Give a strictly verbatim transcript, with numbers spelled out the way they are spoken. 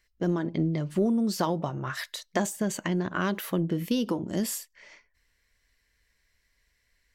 wenn man in der Wohnung sauber macht, dass das eine Art von Bewegung ist,